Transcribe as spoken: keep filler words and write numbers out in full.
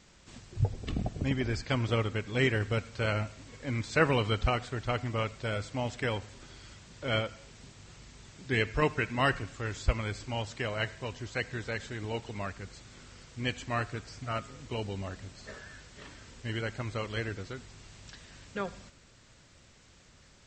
Maybe this comes out a bit later, but uh, in several of the talks we're talking about uh, small-scale, uh, the appropriate market for some of the small-scale agriculture sector is actually local markets, niche markets, not global markets. Maybe that comes out later, does it? No.